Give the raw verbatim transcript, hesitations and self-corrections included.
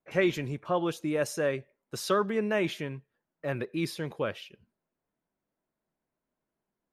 occasion, he published the essay, The Serbian Nation and the Eastern Question.